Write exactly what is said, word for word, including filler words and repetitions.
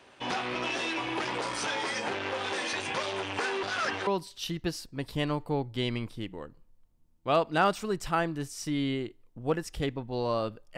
World's cheapest mechanical gaming keyboard. Well, now it's really time to see what it's capable of